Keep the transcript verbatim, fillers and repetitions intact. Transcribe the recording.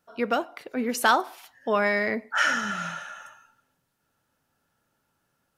your book or yourself or?